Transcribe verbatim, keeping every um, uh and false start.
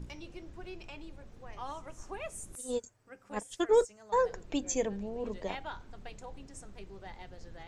And you can put in any request. Oh, requests. Requests for a sing-along. Петербурга. ABBA. I've been talking to some people about ABBA today.